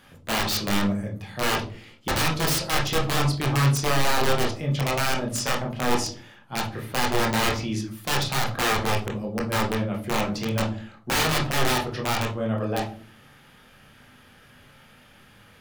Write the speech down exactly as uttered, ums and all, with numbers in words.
Barcelona in third. Juventus are two points behind Serie A leaders Inter Milan in second place after Fabio Marti's first half goal gave them a one nil win at Fiorentina. Roma pulled off a dramatic win over Lecce.